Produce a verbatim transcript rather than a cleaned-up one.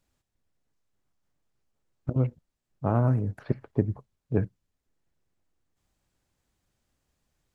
A ver. Ah, ya, sí, típico. Ya.